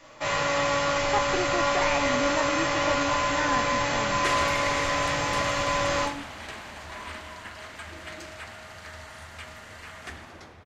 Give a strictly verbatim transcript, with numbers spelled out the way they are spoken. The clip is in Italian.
Capito sei nella verifica di matematica.